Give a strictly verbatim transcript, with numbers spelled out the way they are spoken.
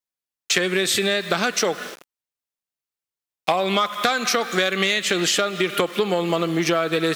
çevresine daha çok almaktan çok vermeye çalışan bir toplum olmanın mücadelesi